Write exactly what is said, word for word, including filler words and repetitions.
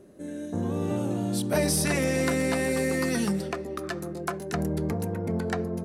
Spacing